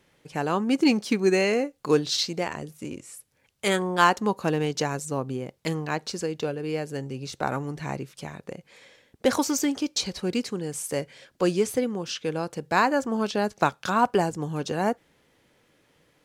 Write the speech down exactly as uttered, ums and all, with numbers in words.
کلام میدونین کی بوده؟ گلشید عزیز. انقدر مکالمه جذابیه، انقدر چیزای جالبی از زندگیش برامون تعریف کرده، به خصوص اینکه چطوری تونسته با یه سری مشکلات بعد از مهاجرت و قبل از مهاجرت